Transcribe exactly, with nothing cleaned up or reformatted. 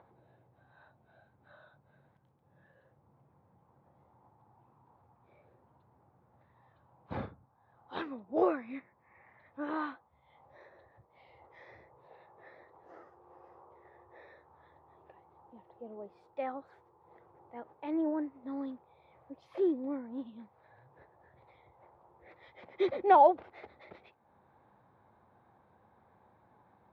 I'm a warrior. Ah. You have to get away stealth without anyone knowing or seeing where I am. Nope.